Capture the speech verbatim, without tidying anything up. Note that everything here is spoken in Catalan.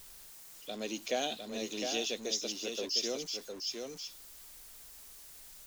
L'americà negligeix aquestes precaucions